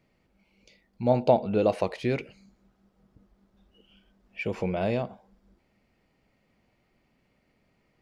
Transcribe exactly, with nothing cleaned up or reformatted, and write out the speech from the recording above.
montant de la facture شوفوا معايا